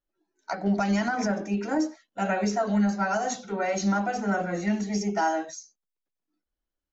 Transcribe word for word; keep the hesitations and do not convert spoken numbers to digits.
Acompanyant els articles, la revista algunes vegades proveeix mapes de les regions visitades.